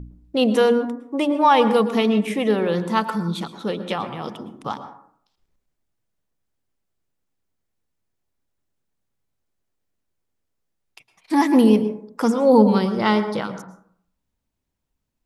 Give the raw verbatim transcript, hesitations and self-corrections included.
你的另外一个陪你去的人，他可能想睡觉，你要怎么办？那你，可是我们现在讲，